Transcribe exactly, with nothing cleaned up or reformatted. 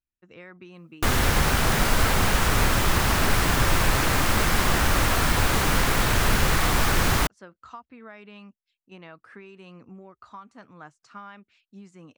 with Airbnb. So copywriting, you know, creating more content in less time, using